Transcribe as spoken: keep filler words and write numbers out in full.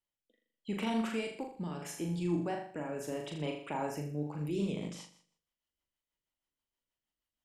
You can create bookmarks in your web browser to make browsing more convenient.